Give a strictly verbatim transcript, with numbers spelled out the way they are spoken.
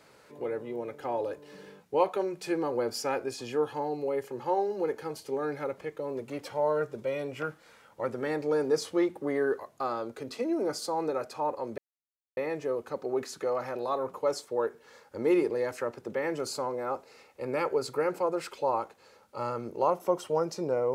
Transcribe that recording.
whatever you want to call it. Welcome to my website. This is your home away from home when it comes to learning how to pick on the guitar, the banjo, or the mandolin. This week we're um, continuing a song that I taught on banjo a couple weeks ago. I had a lot of requests for it immediately after I put the banjo song out, and that was Grandfather's Clock. Um, a lot of folks wanted to know